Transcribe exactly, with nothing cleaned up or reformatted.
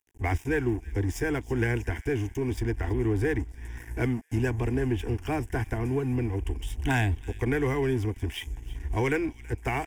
بعثنا له رسالة قلنا هل تحتاج تونس إلى تحوير وزاري أم إلى برنامج إنقاذ تحت عنوان منع تونس؟ آه. وقلنا له هاو لازمك تمشي. أولا التع...